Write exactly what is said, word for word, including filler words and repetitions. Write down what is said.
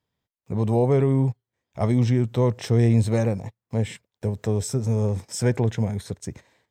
lebo dôverujú a využijú to, čo je im zverené. Vieš, to, to svetlo, čo majú v srdci.